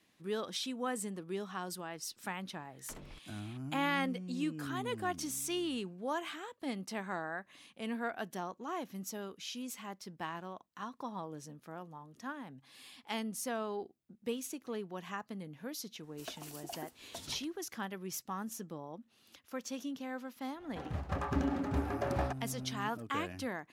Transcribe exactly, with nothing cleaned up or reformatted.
Real, she was in the Real Housewives franchise. Um. And you kind of got to see what happened to her in her adult life. And so she's had to battle alcoholism for a long time. And so basically what happened in her situation was that she was kind of responsible for taking care of her family as a child okay. actor.